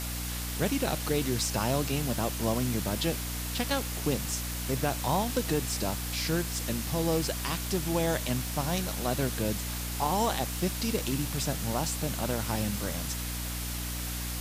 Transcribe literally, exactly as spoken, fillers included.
Ready to upgrade your style game without blowing your budget? Check out Quince. They've got all the good stuff, shirts and polos, activewear, and fine leather goods, all at fifty to eighty percent less than other high-end brands.